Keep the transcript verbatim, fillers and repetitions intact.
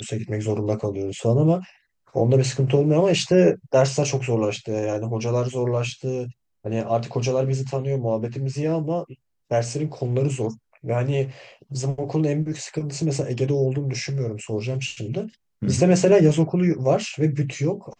kursa gitmek zorunda kalıyoruz falan ama onda bir sıkıntı olmuyor ama işte dersler çok zorlaştı. Yani hocalar zorlaştı. Hani artık hocalar bizi tanıyor, muhabbetimiz iyi ama derslerin konuları zor. Yani bizim okulun en büyük sıkıntısı mesela Ege'de olduğunu düşünmüyorum. Soracağım şimdi. Hı Bizde hı. mesela yaz okulu var ve büt yok.